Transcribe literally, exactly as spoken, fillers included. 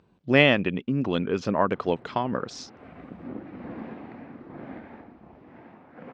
Land in England is an article of commerce.